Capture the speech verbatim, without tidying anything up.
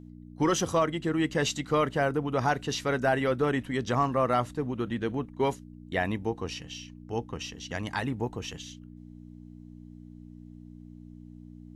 کوروش خارگی که روی کشتی کار کرده بود و هر کشور دریاداری توی جهان را رفته بود و دیده بود گفت یعنی بکشش، بکشش، یعنی علی بکشش.